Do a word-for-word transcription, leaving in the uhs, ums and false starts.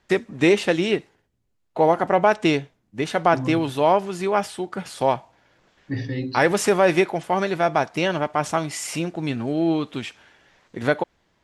Você deixa ali, coloca para bater. Deixa bater Boa. os ovos e o açúcar só. Perfeito. Aí você vai ver, conforme ele vai batendo, vai passar uns cinco minutos. Ele vai